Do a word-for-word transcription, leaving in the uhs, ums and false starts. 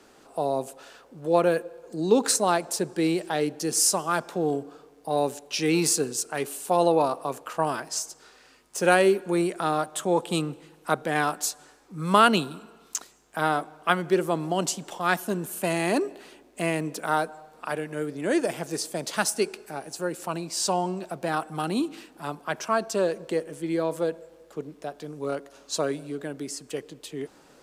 of what it looks like to be a disciple of Jesus, a follower of Christ. Today we are talking about money. Uh, I'm a bit of a Monty Python fan, and uh, I don't know whether you know, they have this fantastic, uh, it's a very funny song about money. Um, I tried to get a video of it, couldn't, that didn't work, so you're going to be subjected to